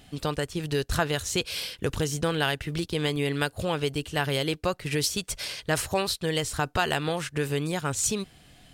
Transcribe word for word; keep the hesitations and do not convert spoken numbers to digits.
Une tentative de traversée. Le président de la République Emmanuel Macron avait déclaré à l'époque, je cite, « La France ne laissera pas la Manche devenir un cimetière ».